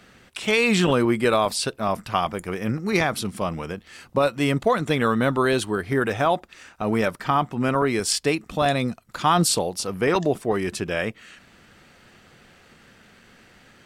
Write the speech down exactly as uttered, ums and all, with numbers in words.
Occasionally we get off off topic, and we have some fun with it. But the important thing to remember is we're here to help. Uh, we have complimentary estate planning consults available for you today.